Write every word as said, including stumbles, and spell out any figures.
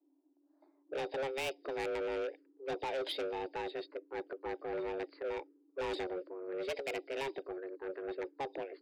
Luotamme Veikko Vennemon jopa yksinvaltaisesti paikkapaikoilla hallitsema maaseudun puolella, niin siitä pidettiin lähtökohdiltaan tällaisena populistisesti